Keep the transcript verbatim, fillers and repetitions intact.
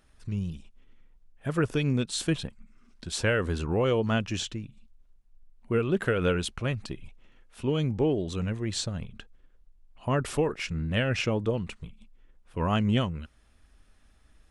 with me everything that's fitting to serve his royal majesty. Where liquor there is plenty, flowing bowls on every side. Hard fortune ne'er shall daunt me, for I'm young